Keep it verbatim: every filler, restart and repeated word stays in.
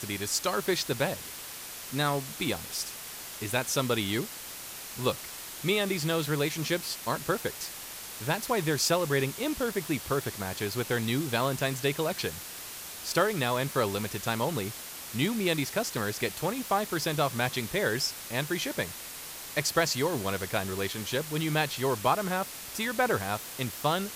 to starfish the bed. Now, be honest. Is that somebody you? Look, MeUndies knows relationships aren't perfect. That's why they're celebrating imperfectly perfect matches with their new Valentine's Day collection. Starting now and for a limited time only, new MeUndies customers get twenty-five percent off matching pairs and free shipping. Express your one-of-a-kind relationship when you match your bottom half to your better half in fun,